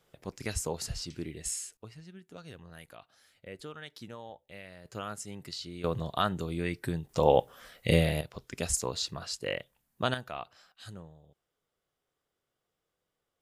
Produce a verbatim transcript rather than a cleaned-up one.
ポッドキャストお久しぶりです。お久しぶりってわけでもないか。えー、ちょうどね、昨日、えー、トランスインク シーイーオー の安藤優衣くんと、えー、ポッドキャストをしまして、まあなんか、あの